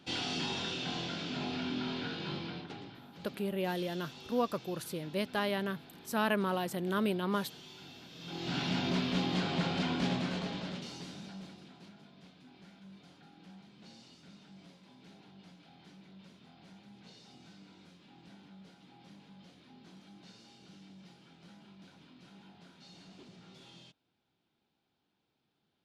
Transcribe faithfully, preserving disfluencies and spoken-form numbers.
Kirjailijana, ruokakurssien vetäjänä, saaremaalaisen Nami Namast...